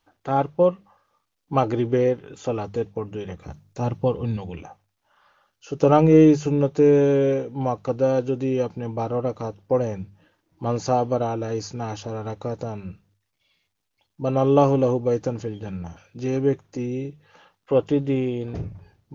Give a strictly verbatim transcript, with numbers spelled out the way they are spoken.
তারপর মাগরিবের সালাতের পর দুই রাকাত, তারপর অন্যগুলা। সুতরাং এই সুন্নতে মুআক্কাদা যদি আপনি বারো রাকাত পড়েন, মান সাবারা আলা ইসনা আশারা রাকাতান বানাল্লাহু লাহু বাইতান ফিল জান্নাহ, যে ব্যক্তি প্রতিদিন